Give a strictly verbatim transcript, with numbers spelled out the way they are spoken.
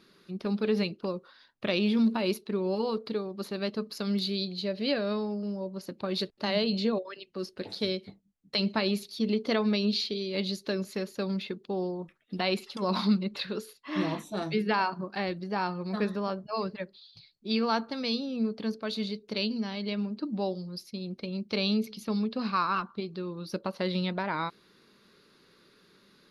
Então, por exemplo, para ir de um país para o outro, você vai ter a opção de ir de avião, ou você pode até ir de ônibus, porque tem país que literalmente as distâncias são tipo dez quilômetros. Nossa. Bizarro, é bizarro, uma coisa do lado da outra. E lá também o transporte de trem, né, ele é muito bom, assim, tem trens que são muito rápidos, a passagem é barata.